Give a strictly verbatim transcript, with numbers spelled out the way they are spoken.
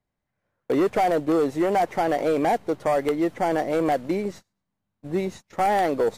What you're trying to do is you're not trying to aim at the target, you're trying to aim at these these triangles